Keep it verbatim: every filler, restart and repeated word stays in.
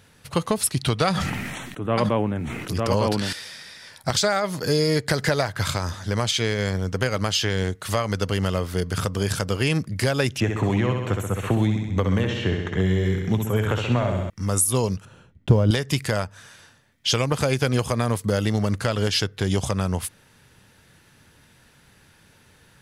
קרקובסקי, תודה. תודה רבה רונן. תודה רבה רונן. עכשיו, כלכלה ככה, למה שנדבר על מה שכבר מדברים עליו בחדרי חדרים, גל ההתייקרויות הצפוי במשק, מוצרי חשמל, מזון, טואלטיקה. שלום לך איתן יוחננוף, בעלים ומנכ"ל רשת יוחננוף.